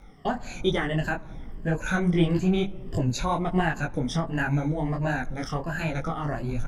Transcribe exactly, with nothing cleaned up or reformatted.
อ๋ออีกอย่างนึงนะครับเวลคัมดริงก์ที่นี่ผมชอบมากๆครับผมชอบน้ำมะม่วงมากๆแล้วเขาก็ให้แล้วก็อร่อยดีครับ